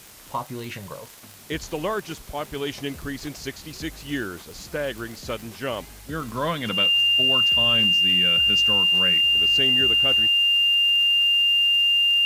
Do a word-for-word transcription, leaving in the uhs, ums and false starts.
population growth. It's the largest population increase in sixty-six years, a staggering sudden jump. We are growing at about four times the uh, historic rate. In the same year, the country